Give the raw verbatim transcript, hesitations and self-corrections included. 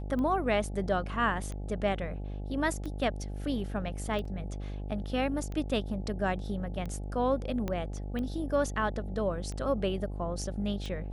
The more rest the dog has, the better. He must be kept free from excitement, and care must be taken to guard him against cold and wet when he goes out of doors to obey the calls of nature.